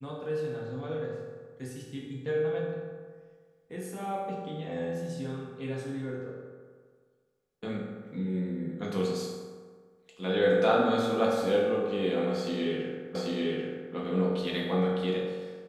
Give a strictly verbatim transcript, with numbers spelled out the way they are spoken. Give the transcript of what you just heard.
no traicionar sus valores, resistir internamente. Esa pequeña decisión era su libertad. En- mm, Entonces, la libertad no es solo hacer lo que, vamos a decir, decir lo que uno quiere cuando quiere,